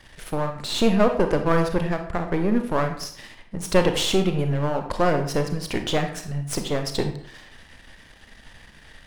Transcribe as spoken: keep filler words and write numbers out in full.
formed. She hoped that the boys would have proper uniforms, instead of shooting in their old clothes, as Mister Jackson had suggested.